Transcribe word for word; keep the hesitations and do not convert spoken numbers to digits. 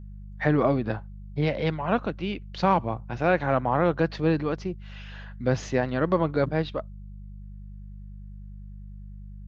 حلو قوي ده. هي هي المعركة دي صعبة، هسألك على معركة جت في بالي دلوقتي، بس يعني يا رب ما تجاوبهاش بقى.